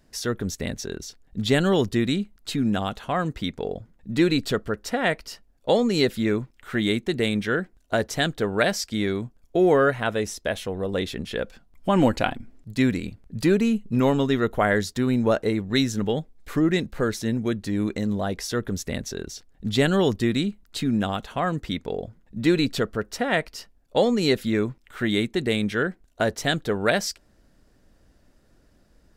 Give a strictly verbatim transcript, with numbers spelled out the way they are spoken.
circumstances. General duty to not harm people. Duty to protect only if you create the danger, attempt to rescue, or have a special relationship. One more time. Duty. Duty normally requires doing what a reasonable, prudent person would do in like circumstances. General duty to not harm people. Duty to protect only if you create the danger, attempt to rescue,